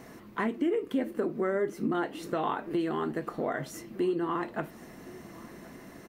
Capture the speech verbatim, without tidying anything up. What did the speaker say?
I didn't give the words much thought beyond the chorus. Be not afraid.